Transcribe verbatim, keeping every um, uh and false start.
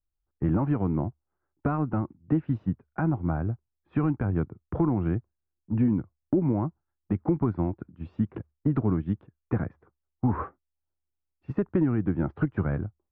et l'environnement parlent d'un déficit anormal sur une période prolongée d'une au moins des composantes du cycle hydrologique terrestre. Ouf. Si cette pénurie devient structurelle,